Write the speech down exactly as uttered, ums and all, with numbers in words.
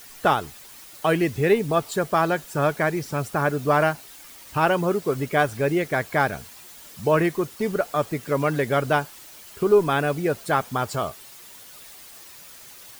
ताल अहिले धेरै मत्स्यपालक सहकारी संस्थाहरूद्वारा फारमहरूको विकास गरिएका कारण बढेको तीव्र अतिक्रमणले गर्दा ठुलो मानवीय चापमा छ।